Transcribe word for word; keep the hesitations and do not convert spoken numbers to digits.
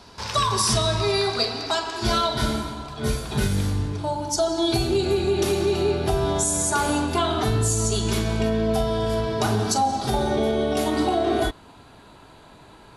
風水永不休，淘盡了世間事，混作滔滔。